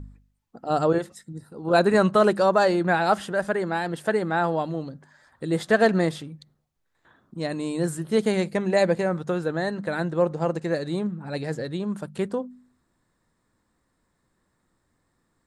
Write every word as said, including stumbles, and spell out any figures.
اه او يفتح. وبعدين ينطلق اه بقى إيه، ما يعرفش بقى فارق معاه مش فارق معاه هو عموما. اللي يشتغل ماشي. يعني نزلت لي كده كام لعبه كده من بتوع زمان، كان عندي برضه هارد كده قديم على جهاز قديم فكيته.